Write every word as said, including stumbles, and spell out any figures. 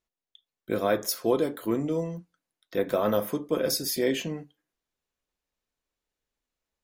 Bereits vor der Gründung der Ghana Football Association